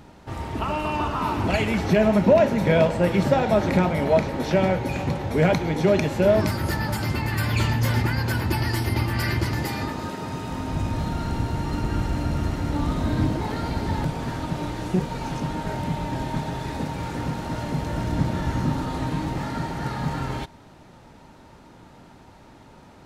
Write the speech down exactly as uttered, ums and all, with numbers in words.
Ladies and gentlemen, boys and girls, thank you so much for coming and watching the show. We hope you enjoyed yourselves.